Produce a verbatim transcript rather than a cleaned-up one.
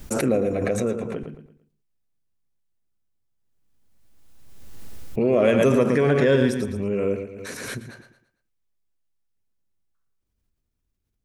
que la de la Casa de Papel. Uh, a ver, entonces platícame una que ya has visto. A ver, a ver.